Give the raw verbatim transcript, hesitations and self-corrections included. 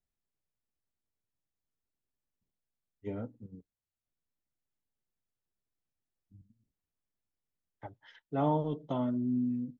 เยอะอืมครับแล้วตอน